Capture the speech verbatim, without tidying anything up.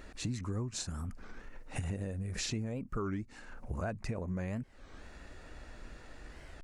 She's growed some. And if she ain't purty, well, I'd tell a man.